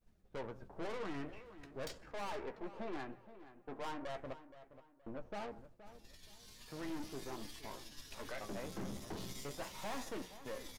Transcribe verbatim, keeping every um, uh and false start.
So if it's a quarter inch, let's try, if we can, to grind back on this side, three inches on the part. Okay. Okay? It's a half inch thick.